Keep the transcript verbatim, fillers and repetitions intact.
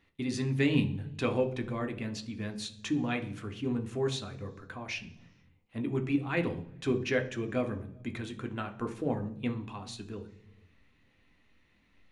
It is in vain to hope to guard against events too mighty for human foresight or precaution, and it would be idle to object to a government because it could not perform impossibility.